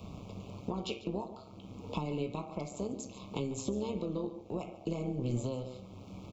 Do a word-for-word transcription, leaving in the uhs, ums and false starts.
Wajik Walk, Paya Lebar Crescent and Sungei Buloh Wetland Reserve.